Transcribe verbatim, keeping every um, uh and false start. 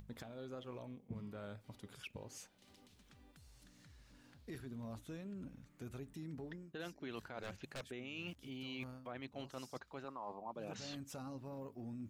Wir kennen uns auch schon lange und äh, macht wirklich Spass. Ich bin der Martin, der dritte im Bund. Tranquilo, cara. Fica bem e vai me contando qualquer coisa nova. Um abraço. Band selber und